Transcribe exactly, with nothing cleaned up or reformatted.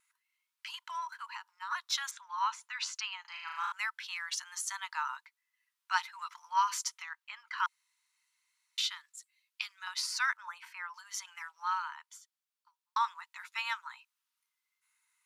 People who have not just lost their standing among their peers in the synagogue, but who have lost their income and most certainly fear losing their lives, along with their family.